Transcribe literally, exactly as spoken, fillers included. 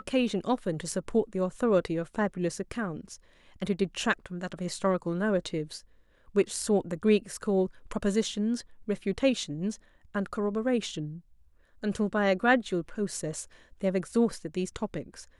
occasion often to support the authority of fabulous accounts and to detract from that of historical narratives, which sought the Greeks call propositions, refutations, and corroboration, until by a gradual process they have exhausted these topics